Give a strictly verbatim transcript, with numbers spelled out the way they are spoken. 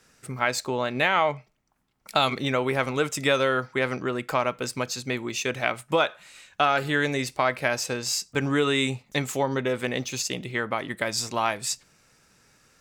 from high school. And now, um, you know, we haven't lived together. We haven't really caught up as much as maybe we should have. But uh, hearing these podcasts has been really informative and interesting to hear about your guys' lives.